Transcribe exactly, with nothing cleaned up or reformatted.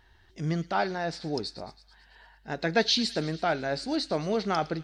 ментальное свойство. Тогда чисто ментальное свойство можно определить